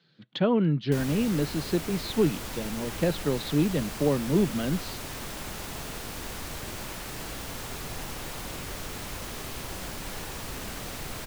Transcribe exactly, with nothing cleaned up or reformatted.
Tone Journey, Mississippi Suite, an orchestral suite in four movements.